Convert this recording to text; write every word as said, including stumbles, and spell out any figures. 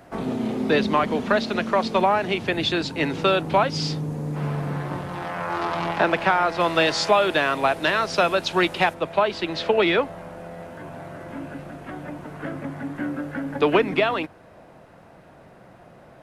There's Michael Preston across the line. He finishes in third place. And the car's on their slow down lap now, so let's recap the placings for you. The win going.